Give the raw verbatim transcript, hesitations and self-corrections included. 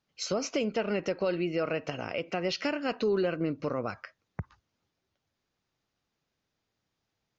Zoazte interneteko helbide horretara eta deskargatu ulermen probak.